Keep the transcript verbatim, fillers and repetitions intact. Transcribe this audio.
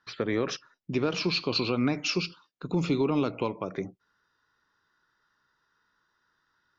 posteriors diversos cossos annexos que configuren l'actual pati.